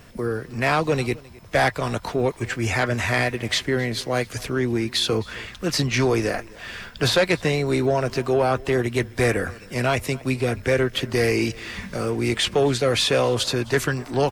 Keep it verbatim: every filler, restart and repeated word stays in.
We're now going to get back on the court, which we haven't had an experience like for three weeks, so let's enjoy that. The second thing, we wanted to go out there to get better, and I think we got better today. Uh, we exposed ourselves to different looks.